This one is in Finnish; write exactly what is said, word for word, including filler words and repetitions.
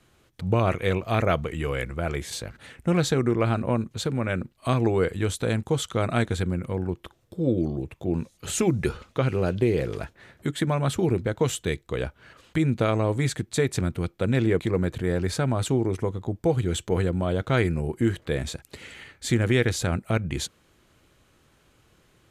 Bahr el Arab-joen välissä. Noilla seuduillahan on semmoinen alue, josta en koskaan aikaisemmin ollut kuullut, kuin Sud kahdella D:llä. Yksi maailman suurimpia kosteikkoja. Pinta-ala on viisikymmentäseitsemäntuhatta neliökilometriä, eli sama suuruusluokka kuin Pohjois-Pohjanmaa ja Kainuu yhteensä. Siinä vieressä on Addis